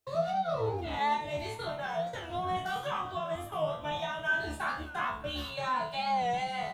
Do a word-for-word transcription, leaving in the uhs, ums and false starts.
แกในที่สุดอ่ะฉันก็ไม่ต้องทำตัวเป็นโสดมายาวนานถึงสามสิบสามปีอ่ะแก